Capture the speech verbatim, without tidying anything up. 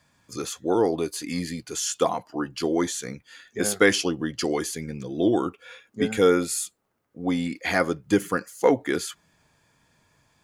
this world, it's easy to stop rejoicing, yeah. especially rejoicing in the Lord, because yeah. we have a different focus.